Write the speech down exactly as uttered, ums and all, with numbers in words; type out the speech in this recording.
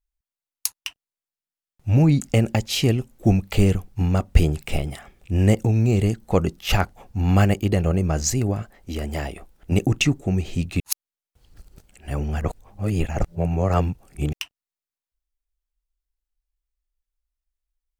Moi en achiel kuom ker ma piny Kenya. Ne ong'ere kod chak mane idendo ni maziwa ya Nyayo. Ne otiyo kuom higni. Ne ong'ado oira moram